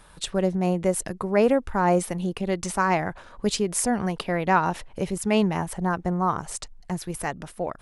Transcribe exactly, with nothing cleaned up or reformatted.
which would have made this a greater prize than he could desire, which he had certainly carried off if his mainmast had not been lost, as we said before.